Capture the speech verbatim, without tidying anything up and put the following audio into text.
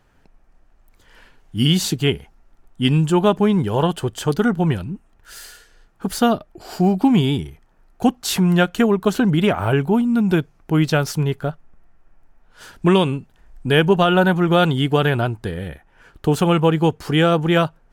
이 시기 인조가 보인 여러 조처들을 보면 흡사 후금이 곧 침략해 올 것을 미리 알고 있는 듯 보이지 않습니까? 물론 내부 반란에 불과한 이괄의 난 때 도성을 버리고 부랴부랴